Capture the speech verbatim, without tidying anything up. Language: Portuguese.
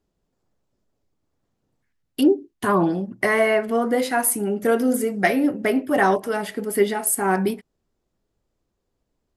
Então, é, vou deixar assim, introduzir bem, bem por alto, acho que você já sabe.